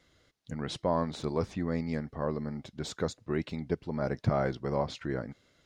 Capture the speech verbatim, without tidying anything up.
In response, the Lithuanian parliament discussed breaking diplomatic ties with Austria.